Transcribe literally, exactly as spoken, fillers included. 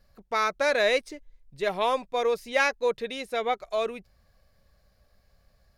पातर अछि जे हम पड़ोसिया कोठरी सभक अरुचि